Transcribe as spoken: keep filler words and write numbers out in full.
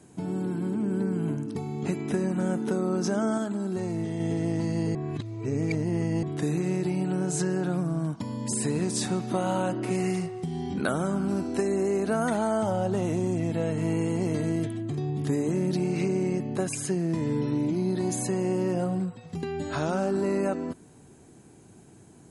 इतना तो जान ले, तेरी नजरों से छुपा के नाम तेरा ले रहे, तेरी ही तस्वीर से हम हाल